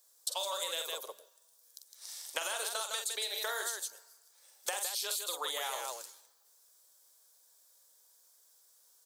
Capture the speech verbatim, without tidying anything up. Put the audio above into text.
are inevitable. Now, that is not meant to be an encouragement. That's just the reality.